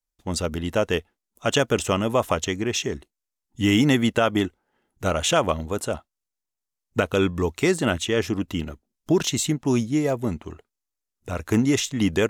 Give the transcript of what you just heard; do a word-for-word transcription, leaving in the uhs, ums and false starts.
responsabilitate, acea persoană va face greșeli. E inevitabil, dar așa va învăța. Dacă îl blochezi în aceeași rutină, pur și simplu îi iei avântul. Dar când ești lider,